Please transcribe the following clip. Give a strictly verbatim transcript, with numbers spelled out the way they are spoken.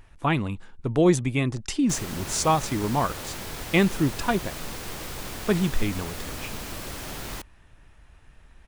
Finally, the boys began to tease him with saucy remarks, and threw typing, but he paid no attention.